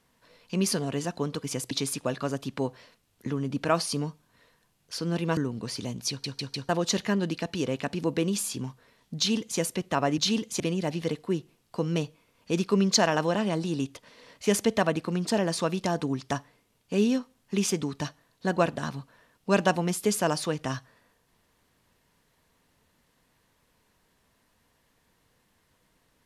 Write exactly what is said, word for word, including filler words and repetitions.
e mi sono resa conto che si aspicessi qualcosa tipo lunedì prossimo. Sono rimasto a lungo silenzio. Stavo cercando di capire e capivo benissimo. Jill si aspettava di Jill si venire a vivere qui, con me, e di cominciare a lavorare a Lilith. Si aspettava di cominciare la sua vita adulta. E io, lì seduta, la guardavo. Guardavo me stessa alla sua età.